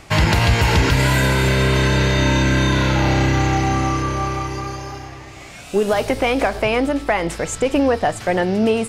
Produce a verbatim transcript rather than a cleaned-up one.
We'd like to thank our fans and friends for sticking with us for an amazing